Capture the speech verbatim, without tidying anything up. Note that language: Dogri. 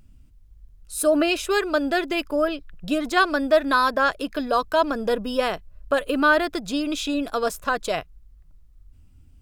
सोमेश्वर मंदर दे कोल गिरिजा मंदर नांऽ दा इक लौह्का मंदर बी ऐ, पर इमारत जीर्ण शीर्ण अवस्था च ऐ।